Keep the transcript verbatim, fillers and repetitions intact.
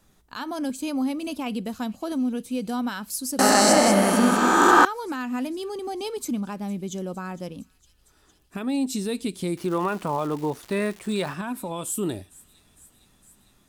اما نکته مهم اینه که اگه بخوایم خودمون رو توی دام افسوس گذشته بندازیم، همون مرحله میمونیم و نمیتونیم قدمی به جلو برداریم. همه این چیزایی که کیتی رومن تا حالا گفته توی حرف آسونه.